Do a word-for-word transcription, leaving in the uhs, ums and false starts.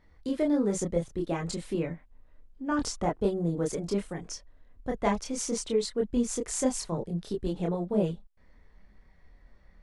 Even Elizabeth began to fear, not that Bingley was indifferent, but that his sisters would be successful in keeping him away.